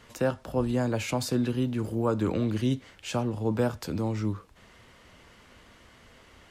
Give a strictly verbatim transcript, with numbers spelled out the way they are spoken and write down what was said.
Terre provient la chancellerie du roi de Hongrie Charles Robert d'Anjou.